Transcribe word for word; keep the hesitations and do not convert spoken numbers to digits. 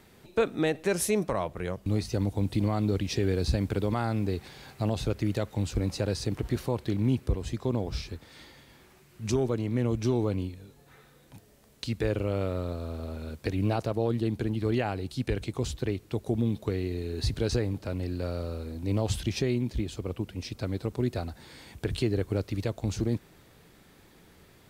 mettersi in proprio. Noi stiamo continuando a ricevere sempre domande, la nostra attività consulenziale è sempre più forte, il M I P lo si conosce, giovani e meno giovani, chi per, per innata voglia imprenditoriale, chi perché costretto, comunque si presenta nel, nei nostri centri e soprattutto in città metropolitana per chiedere quell'attività consulenziale.